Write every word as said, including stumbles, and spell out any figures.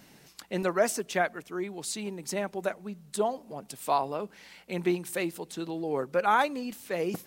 In the rest of chapter three, we'll see an example that we don't want to follow in being faithful to the Lord. But I need faith